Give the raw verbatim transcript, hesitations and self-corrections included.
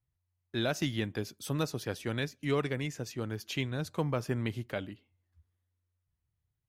Las siguientes son asociaciones y organizaciones chinas con base en Mexicali.